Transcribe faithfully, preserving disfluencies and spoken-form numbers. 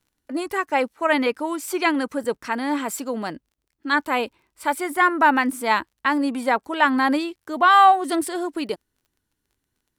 नि थाखाय फरायनायखौ सिगांनो फोजोबखानो हासिगौमोन, नाथाय सासे जाम्बा मानसिया आंनि बिजाबखौ लांनानै गोबावजोंसो होफैदों।